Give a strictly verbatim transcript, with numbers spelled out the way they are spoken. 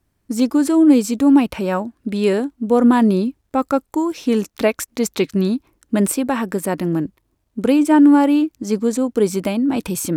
जिगुजौ नैजिद' मायथाइयाव, बियो बर्मानि पाकक्कु हिल ट्रेक्त्स डिस्ट्रिक्टनि मोनसे बाहागो जादोंमोन, ब्रै जानुवारि जिगुजौ ब्रैजिदाइन मायथाइसिम।